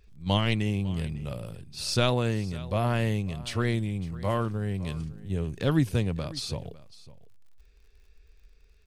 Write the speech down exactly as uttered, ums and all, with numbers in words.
mining and uh, selling and buying and trading and bartering and, you know, everything about salt.